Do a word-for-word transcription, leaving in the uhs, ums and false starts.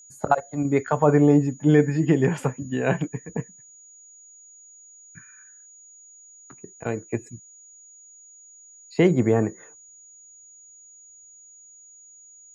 Sakin bir kafa dinleyici dinletici geliyor sanki yani. Evet, kesin. Şey gibi yani